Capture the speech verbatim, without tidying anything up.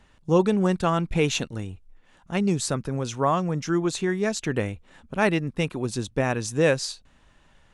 Logan went on patiently. I knew something was wrong when Drew was here yesterday, but I didn't think it was as bad as this.